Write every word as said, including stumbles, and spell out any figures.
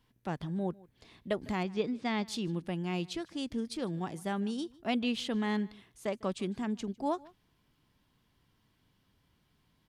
vào tháng một. Động thái diễn ra chỉ một vài ngày trước khi Thứ trưởng Ngoại giao Mỹ Wendy Sherman sẽ có chuyến thăm Trung Quốc.